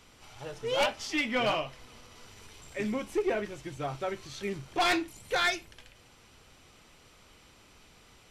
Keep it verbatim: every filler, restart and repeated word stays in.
Hat er das gesagt? Mutziger! Ja. In Mutziger habe ich das gesagt, da habe ich geschrien. Banzai!